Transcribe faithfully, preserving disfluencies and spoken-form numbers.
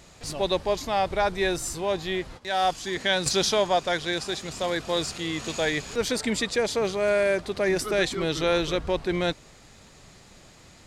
Spod Opoczna, brat jest z Łodzi, ja przyjechałem z Rzeszowa, także jesteśmy z całej Polski i tutaj przede wszystkim się cieszę, że tutaj jesteśmy, że, że po tym